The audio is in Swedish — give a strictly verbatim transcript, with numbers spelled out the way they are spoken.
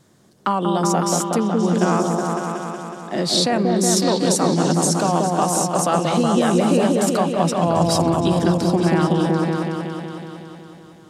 alla så här stora känslor i samhället skapas, alltså all helhet skapas av sån irrationell